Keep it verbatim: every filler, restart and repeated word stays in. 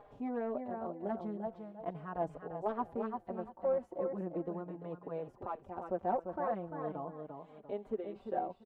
hero, hero and a legend, legend and had us had laughing. laughing. And of course, it wouldn't be the Women Make Waves podcast without crying a little in today's show.